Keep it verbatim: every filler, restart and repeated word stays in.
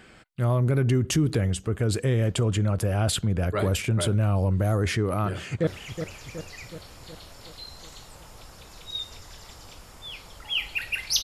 Now, I'm going to do two things because, A, I told you not to ask me that right, question, right. so now I'll embarrass you. Uh, yeah.